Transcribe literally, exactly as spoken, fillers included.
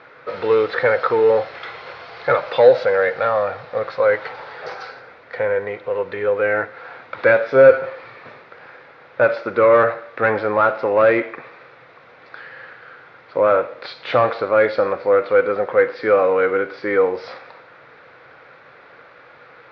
The blue, it's kind of cool. It's kind of pulsing right now, it looks like. Kind of neat little deal there. But that's it. That's the door. Brings in lots of light. There's a lot of chunks of ice on the floor, that's why it doesn't quite seal all the way, but it seals.